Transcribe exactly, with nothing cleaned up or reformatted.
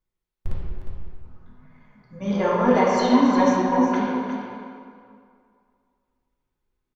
Mais leur relation reste construite.